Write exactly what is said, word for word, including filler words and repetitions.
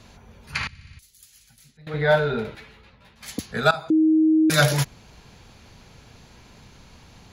Aquí tengo ya el, el ajo.